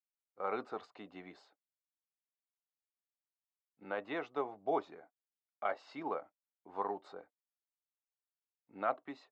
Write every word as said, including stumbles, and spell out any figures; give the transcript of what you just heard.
Рыцарский девиз. Надежда в Бозе, а сила в руце. Надпись